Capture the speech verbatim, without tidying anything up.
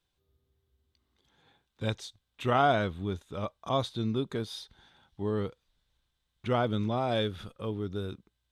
That's Drive with uh, Austin Lucas. We're driving live over the